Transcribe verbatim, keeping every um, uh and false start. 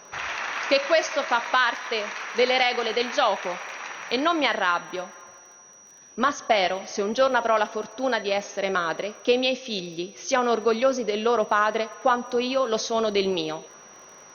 che questo fa parte delle regole del gioco e non mi arrabbio, ma spero, se un giorno avrò la fortuna di essere madre, che i miei figli siano orgogliosi del loro padre quanto io lo sono del mio.